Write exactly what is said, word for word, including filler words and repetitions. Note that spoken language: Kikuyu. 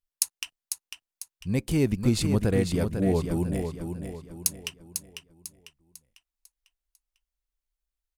Niki thikũ ici mũtarendia nguo ndune.